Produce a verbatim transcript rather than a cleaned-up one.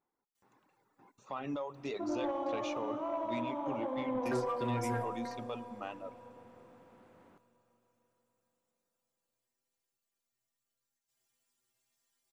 Find out the exact threshold. We need to repeat this in a reproducible manner.